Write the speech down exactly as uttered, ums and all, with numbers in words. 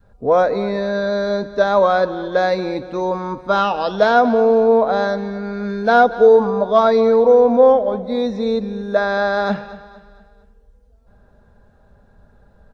وَإِن تَوَلَّيْتُمْ فَاعْلَمُوا أَنَّكُمْ غَيْرُ مُعْجِزِي اللَّهِ